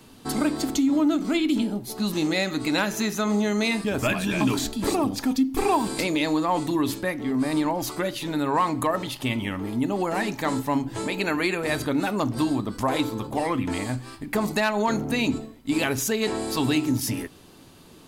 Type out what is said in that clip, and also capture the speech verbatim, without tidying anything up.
Directive to you on the radio. Excuse me, man, but can I say something here, man? Yes, my dad. Oh, Prat, Scotty, Prat. Hey, man, with all due respect here, man, you're all scratching in the wrong garbage can here, man. You know where I come from, making a radio ad's got nothing to do with the price or the quality, man. It comes down to one thing. You gotta say it so they can see it.